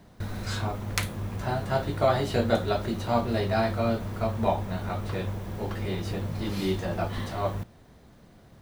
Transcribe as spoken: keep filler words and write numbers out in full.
ครับถ้าถ้าพี่ก้อยให้เชิญแบบรับผิดชอบอะไรได้ก็ก็บอกนะครับเชิญโอเคเชิญยินดีจะรับผิดชอบ